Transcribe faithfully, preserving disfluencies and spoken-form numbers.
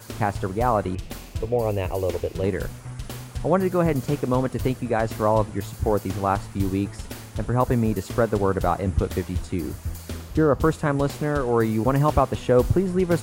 cast a reality, but more on that a little bit later. I wanted to go ahead and take a moment to thank you guys for all of your support these last few weeks and for helping me to spread the word about Input fifty-two. If you're a first-time listener or you want to help out the show, please leave us